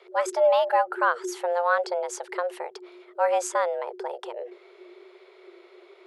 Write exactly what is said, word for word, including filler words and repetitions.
Weston may grow cross from the wantonness of comfort, or his son might plague him.